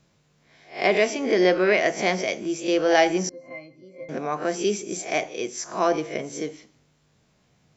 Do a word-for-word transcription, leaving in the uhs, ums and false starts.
Addressing deliberate attempts at destabilizing societies and democracies is at its core defensive.